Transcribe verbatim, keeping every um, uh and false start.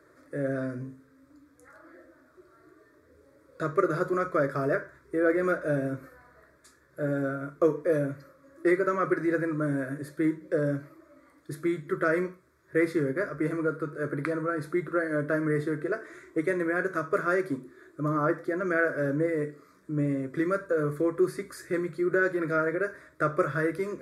තප්පර දහතුනක් වගේ කාලයක්. ඒ වගේම ඔව් ඒක තමයි අපිට දීලා තියෙන ස්පීඩ් ස්පීඩ් ටු ටයිම් රේෂියෝ එක. අපි එහෙම ගත්තොත් අපිට කියන්න පුළුවන් ස්පීඩ් ටු ටයිම් රේෂියෝ කියලා. ඒ කියන්නේ මෙයාට තප්පර හයකින් මම ආයෙත් කියන්න මේ මේ ප්ලිමත් ෆෝර් ටූ සික්ස් හෙමිකියුඩා කියන කාර් එකට තප්පර හයකින්